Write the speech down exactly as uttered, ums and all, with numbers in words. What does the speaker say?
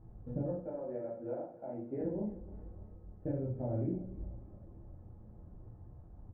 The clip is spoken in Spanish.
Estamos parados ya en la ciudad, hay ciervos, cerdos, jabalí.